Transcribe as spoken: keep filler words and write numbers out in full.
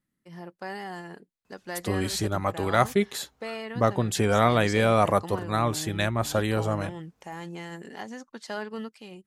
viajar para la playa Estudis Cinematogràfics va considerar la idea de retornar al cinema seriosament. ¿Has escuchado alguno que